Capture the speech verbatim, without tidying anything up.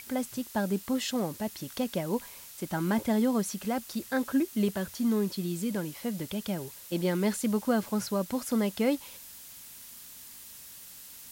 plastique par des pochons en papier cacao. C'est un matériau recyclable qui inclut les parties non utilisées dans les fèves de cacao. Eh bien, merci beaucoup à François pour son accueil.